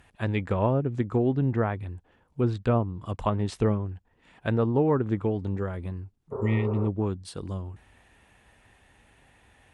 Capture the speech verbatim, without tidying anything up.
And the God of the golden dragon was dumb upon his throne, and the Lord of the golden dragon ran in the woods alone.